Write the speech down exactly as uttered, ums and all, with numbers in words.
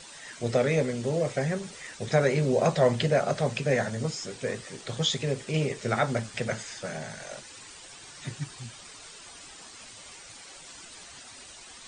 وطريه من جوه، فاهم؟ وابتدى ايه، واطعم كده، اطعم كده يعني. بص ت- ت- تخش كده في ايه، تلعب لك كده في